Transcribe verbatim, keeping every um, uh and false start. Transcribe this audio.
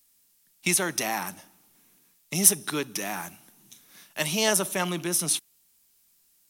He's our dad. And he's a good dad. And he has a family business.